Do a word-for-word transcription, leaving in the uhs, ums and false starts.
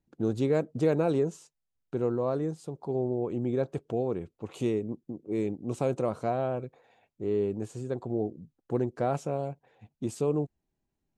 Nos llegan, llegan aliens, pero los aliens son como inmigrantes pobres, porque eh, no saben trabajar, eh, necesitan como ponen casa y son un